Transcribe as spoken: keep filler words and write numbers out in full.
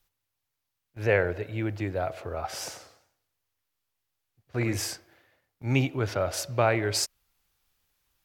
there, that you would do that for us. Please meet with us by your